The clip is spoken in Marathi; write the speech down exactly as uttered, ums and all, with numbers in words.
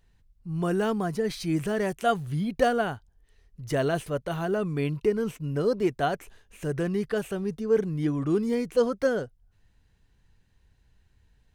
मला माझ्या शेजाऱ्याचा वीट आला, ज्याला स्वतहाला मेंटेनन्स न देताच सदनिका समितीवर निवडून यायचं होतं.